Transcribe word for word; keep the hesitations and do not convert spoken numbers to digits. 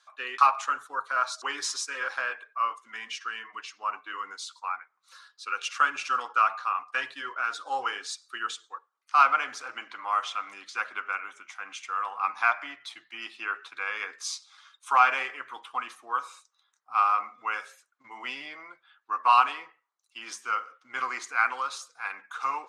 update, top trend forecast, ways to stay ahead of the mainstream, which you want to do in this climate. So that's trends journal dot com. Thank you, as always, for your support. Hi, my name is Edmund Demarche. I'm the executive editor of the Trends Journal. I'm happy to be here today. It's Friday, April twenty-fourth, um, with Mouin Rabbani. He's the Middle East analyst and co